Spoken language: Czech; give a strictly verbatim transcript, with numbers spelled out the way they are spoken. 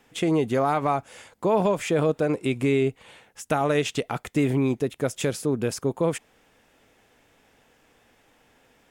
Čejně dělává, koho všeho ten Iggy, stále ještě aktivní, teďka s čerstvou deskou, koho všeho